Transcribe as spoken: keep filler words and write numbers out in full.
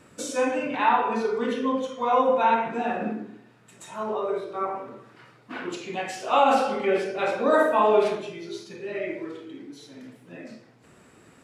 Sending out his original twelve back then to tell others about him, which connects to us because as we're followers of Jesus today, we're to do the same thing.